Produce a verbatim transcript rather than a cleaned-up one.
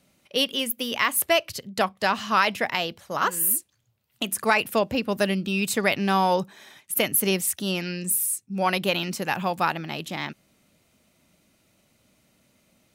It is the Aspect Doctor Hydra A plus. Mm. It's great for people that are new to retinol, sensitive skins, want to get into that whole vitamin A jam.